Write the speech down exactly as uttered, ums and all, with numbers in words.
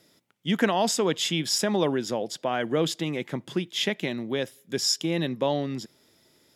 You can also achieve similar results by roasting a complete chicken with the skin and bones.